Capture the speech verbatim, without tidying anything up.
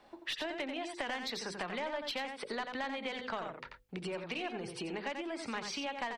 что это место раньше составляло часть Ла Плане дель Корп, где в древности находилась Массия